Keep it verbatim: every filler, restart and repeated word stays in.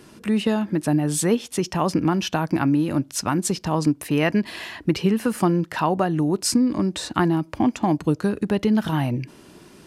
Blücher mit seiner sechzigtausend Mann starken Armee und zwanzigtausend Pferden mit Hilfe von Kauber Lotsen und einer Pontonbrücke über den Rhein.